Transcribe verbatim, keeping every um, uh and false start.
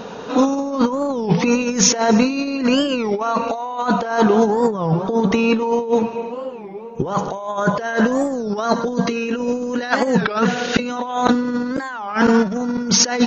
أوذوا في سبيلي وقاتلوا وقتلوا وقاتلوا وقتلوا لأكفرن عنهم سيئاتهم